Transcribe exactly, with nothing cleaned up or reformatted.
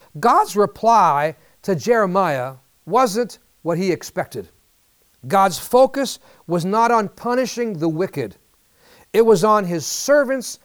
God's reply to Jeremiah wasn't what he expected. God's focus was not on punishing the wicked. It was on his servant's